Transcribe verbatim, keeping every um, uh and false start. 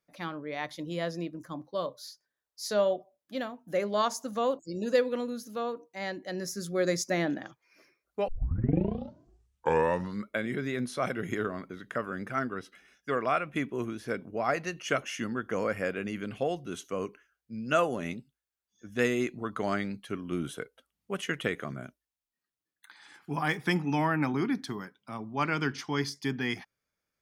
counter reaction. He hasn't even come close. So, you know, they lost the vote. They knew they were going to lose the vote. And, and this is where they stand now. Well, um, and you're the insider here on as covering Congress. There are a lot of people who said, why did Chuck Schumer go ahead and even hold this vote, knowing they were going to lose it? What's your take on that? Well, I think Lauren alluded to it. Uh, what other choice did they